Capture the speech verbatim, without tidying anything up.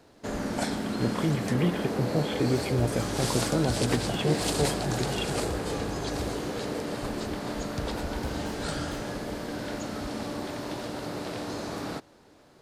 Le prix du public récompense les documentaires francophones en compétition ou hors compétition.